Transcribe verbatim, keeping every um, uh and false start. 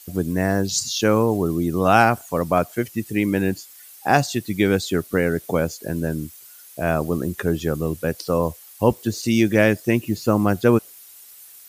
with Naz show where we laugh for about fifty-three minutes, ask you to give us your prayer request, and then uh, we'll encourage you a little bit. So, hope to see you guys. Thank you so much. That was